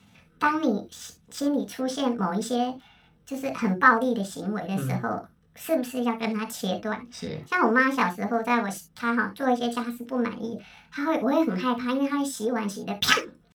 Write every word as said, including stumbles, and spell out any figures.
当你心里出现某一些就是很暴力的行为的时候，嗯、是不是要跟他切断？是。像我妈小时候，在我她哈做一些家事不满意，她会我会很害怕，因为她会洗碗洗的啪，